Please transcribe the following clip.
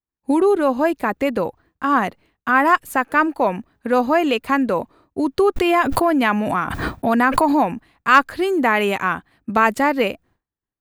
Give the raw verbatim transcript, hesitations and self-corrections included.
ᱦᱩᱲᱩ ᱨᱚᱦᱚᱭ ᱠᱟᱛᱮ ᱫᱚ ᱟᱨ ᱟᱲᱟᱜ ᱥᱟᱠᱟᱢ ᱠᱚᱢ ᱨᱚᱦᱚᱭ ᱞᱮᱠᱷᱟᱱ ᱫᱚ ᱩᱛᱩ ᱛᱮᱭᱟᱜ ᱠᱚ ᱧᱟᱢᱚᱜᱼᱟ, ᱚᱱᱟ ᱠᱚᱦᱚᱸᱢ ᱟᱠᱷᱨᱤᱧ ᱫᱟᱲᱮᱭᱟᱜᱼᱟ ᱵᱟᱡᱟᱨ ᱨᱮ᱾